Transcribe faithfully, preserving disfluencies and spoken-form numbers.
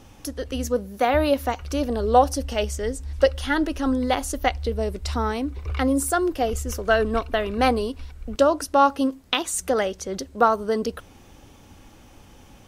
that these were very effective in a lot of cases, but can become less effective over time, and in some cases, although not very many, dogs barking escalated rather than decreased.